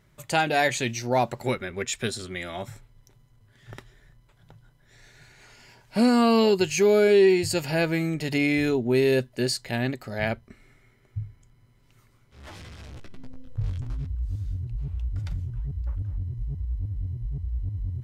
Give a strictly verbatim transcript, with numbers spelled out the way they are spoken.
time to actually drop equipment, which pisses me off. Oh, the joys of having to deal with this kind of crap.